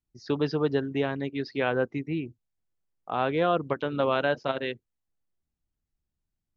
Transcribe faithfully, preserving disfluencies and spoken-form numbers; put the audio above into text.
सुबह सुबह जल्दी आने की उसकी आदत ही थी। आ गया और बटन दबा रहा है सारे।